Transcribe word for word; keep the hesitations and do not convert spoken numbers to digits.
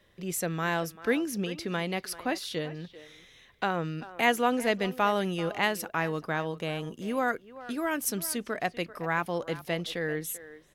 Lisa Miles brings me to my next question. Um, as long as I've been following you as Iowa Gravel Gang, you are you are on some super epic gravel adventures